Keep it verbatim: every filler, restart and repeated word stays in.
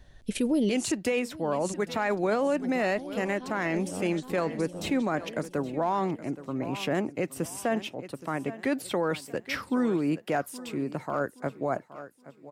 If you will. In today's world, which I will admit can at times seem filled with too much of the wrong information, it's essential to find a good source that truly gets to the heart of what